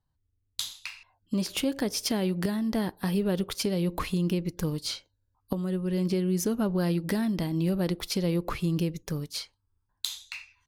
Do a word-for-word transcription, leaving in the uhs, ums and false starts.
Nikicweka ki kya Uganda ahi bari kukirayo kuhinga ebitoki? Omuri burengero izooba bwa Uganda niyo bari kukirayo kuhinga ebitoki.